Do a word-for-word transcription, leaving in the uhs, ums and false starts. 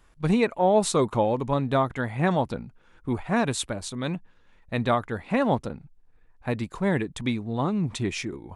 But he had also called upon Doctor Hamilton, who had a specimen, and Doctor Hamilton had declared it to be lung tissue.